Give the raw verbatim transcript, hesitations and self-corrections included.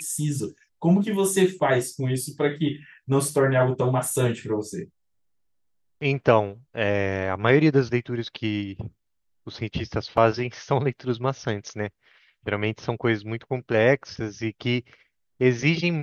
preciso. Como que você faz com isso para que não se torne algo tão maçante para você? Então, é, a maioria das leituras que os cientistas fazem são leituras maçantes, né? Geralmente são coisas muito complexas e que exigem